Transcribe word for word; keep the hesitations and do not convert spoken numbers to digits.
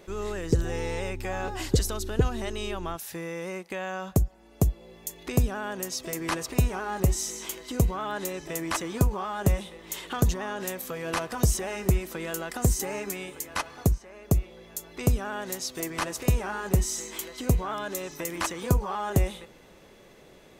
Who is lit, girl? Just don't spend no Henny on my fit, girl. Be honest, baby, let's be honest. You want it, baby, till you want it. I'm drowning for your love, come save me. For your love, come save me. Be honest, baby, let's be honest. You want it, baby, till you want it.